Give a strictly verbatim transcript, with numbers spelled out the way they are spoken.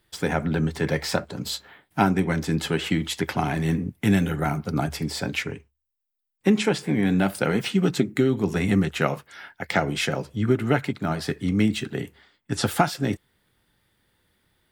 They have limited acceptance, and they went into a huge decline in, in and around the nineteenth century. Interestingly enough, though, if you were to Google the image of a cowrie shell, you would recognize it immediately. It's a fascinating